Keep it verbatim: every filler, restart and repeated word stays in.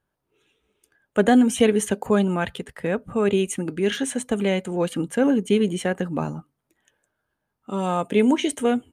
По данным сервиса CoinMarketCap, рейтинг биржи составляет восемь целых девять десятых балла. А, Преимущества